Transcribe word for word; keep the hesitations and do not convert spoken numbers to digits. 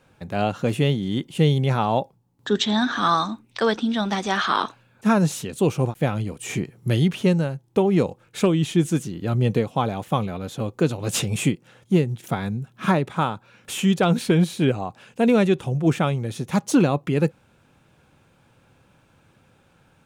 的何宣仪，宣仪你好。主持人好，各位听众大家好。他的写作手法非常有趣，每一篇呢都有兽医师自己要面对化疗放疗的时候各种的情绪，厌烦、害怕、虚张声势、哦、那另外就同步上映的是他治疗别的